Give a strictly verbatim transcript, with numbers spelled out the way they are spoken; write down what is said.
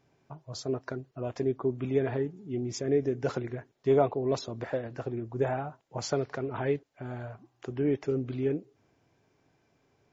oo sanadkan labaatan iyo kow bilyan ahayd iyo miisaaniyadda dakhliga deegaanka uu la soo baxay ee dakhliga gudaha oo sanadkan ahayd toddoba iyo toban bilyan